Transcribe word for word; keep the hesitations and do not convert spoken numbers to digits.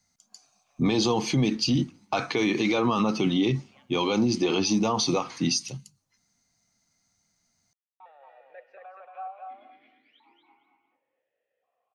Maison Fumetti accueille également un atelier et organise des résidences d'artistes.